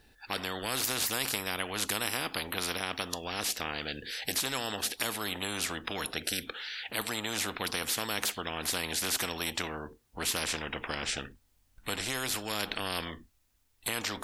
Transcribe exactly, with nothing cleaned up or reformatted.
But there was this thinking that it was going to happen because it happened the last time. And it's in almost every news report. They keep, every news report, they have some expert on saying, is this going to lead to a recession or depression? But here's what um, Andrew